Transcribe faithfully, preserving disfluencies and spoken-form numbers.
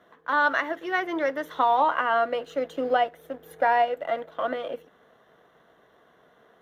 Um, I hope you guys enjoyed this haul. Uh, make sure to like, subscribe, and comment if